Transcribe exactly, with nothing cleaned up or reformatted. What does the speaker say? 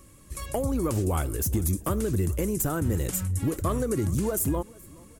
Only Rebel Wireless gives you unlimited anytime minutes with unlimited U S long.